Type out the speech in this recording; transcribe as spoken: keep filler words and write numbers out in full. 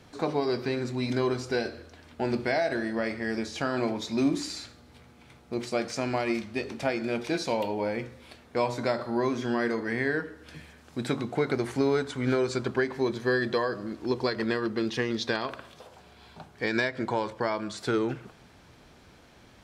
A couple other things we noticed that on the battery right here, this terminal was loose. Looks like somebody didn't tighten up this all the way. You also got corrosion right over here. We took a quick of the fluids. We noticed that the brake fluid's very dark. It looked like it never been changed out. And that can cause problems too.